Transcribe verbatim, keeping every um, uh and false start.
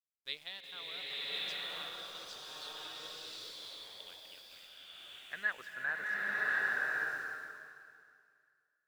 They had, however, and that was fanaticism.